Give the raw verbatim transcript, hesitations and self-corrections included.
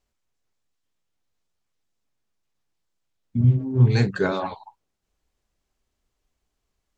Hum, legal.